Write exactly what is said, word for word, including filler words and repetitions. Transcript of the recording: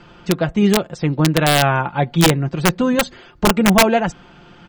Castillo se encuentra aquí en nuestros estudios porque nos va a hablar